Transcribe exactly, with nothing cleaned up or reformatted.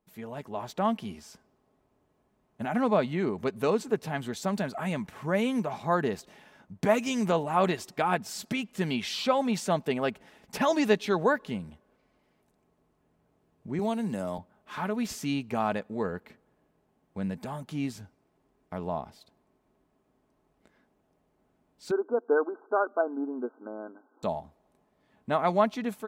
feel like lost donkeys. And I don't know about you, but those are the times where sometimes I am praying the hardest, begging the loudest, God, speak to me, show me something, like tell me that you're working. We want to know, how do we see God at work when the donkeys are lost? So to get there, we start by meeting this man, Saul. Now, I want you to forget